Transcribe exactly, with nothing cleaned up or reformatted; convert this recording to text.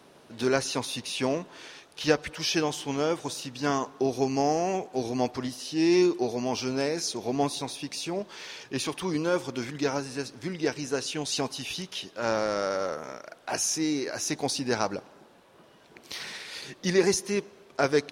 de la science-fiction, qui a pu toucher dans son œuvre aussi bien au roman, au roman policier, au roman jeunesse, au roman science-fiction, et surtout une œuvre de vulgarisa- vulgarisation scientifique euh, assez, assez considérable. Il est resté avec